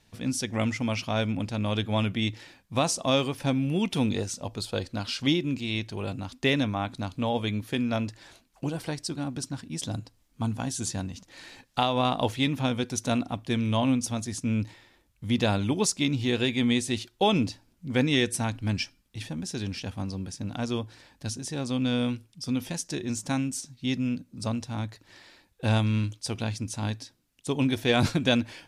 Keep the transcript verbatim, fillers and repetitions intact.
auf Instagram schon mal schreiben unter Nordic Wannabe, was eure Vermutung ist, ob es vielleicht nach Schweden geht oder nach Dänemark, nach Norwegen, Finnland oder vielleicht sogar bis nach Island. Man weiß es ja nicht. Aber auf jeden Fall wird es dann ab dem neunundzwanzigsten wieder losgehen hier regelmäßig. Und wenn ihr jetzt sagt, Mensch, ich vermisse den Stefan so ein bisschen. Also das ist ja so eine, so eine feste Instanz jeden Sonntag ähm, zur gleichen Zeit. So ungefähr, dann